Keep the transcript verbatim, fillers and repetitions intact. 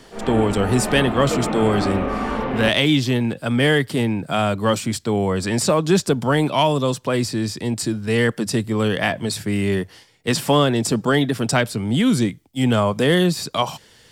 stores or Hispanic grocery stores and the Asian American uh, grocery stores. And so just to bring all of those places into their particular atmosphere is fun. And to bring different types of music, you know, there's a